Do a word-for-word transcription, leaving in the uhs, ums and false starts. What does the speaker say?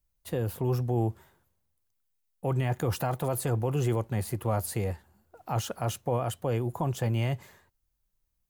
službu od nejakého štartovacieho bodu životnej situácie až, až, po, až po jej ukončenie.